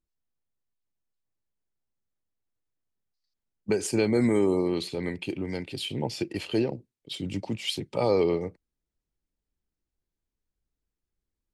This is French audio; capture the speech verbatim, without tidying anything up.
Ben, c'est la même, euh, c'est la même, que- le même questionnement, c'est effrayant. Parce que du coup, tu sais pas. euh,